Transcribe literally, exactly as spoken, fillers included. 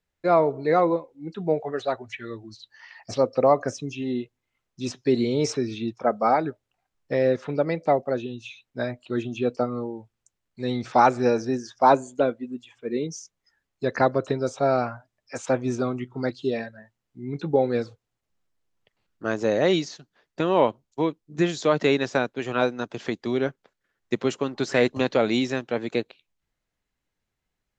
Legal, legal, muito bom conversar contigo, Augusto. Essa troca assim de, de experiências de trabalho é fundamental para a gente, né? Que hoje em dia está no, em fases, às vezes fases da vida diferentes e acaba tendo essa essa visão de como é que é, né? Muito bom mesmo. Mas é, é isso. Então, ó, vou, desejo sorte aí nessa tua jornada na prefeitura. Depois, quando tu sair, tu me atualiza para ver o que é que